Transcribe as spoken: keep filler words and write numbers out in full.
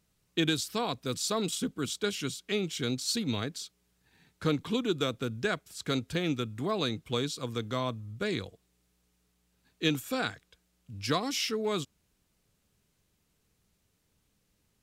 It is thought that some superstitious ancient Semites concluded that the depths contained the dwelling place of the god Baal. In fact, Joshua's